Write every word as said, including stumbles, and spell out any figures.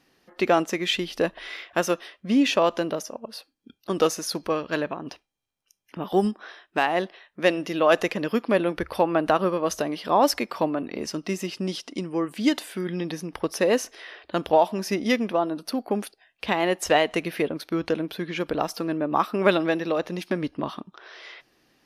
die ganze Geschichte. Also wie schaut denn das aus? Und das ist super relevant. Warum? Weil, wenn die Leute keine Rückmeldung bekommen darüber, was da eigentlich rausgekommen ist und die sich nicht involviert fühlen in diesen Prozess, dann brauchen sie irgendwann in der Zukunft keine zweite Gefährdungsbeurteilung psychischer Belastungen mehr machen, weil dann werden die Leute nicht mehr mitmachen.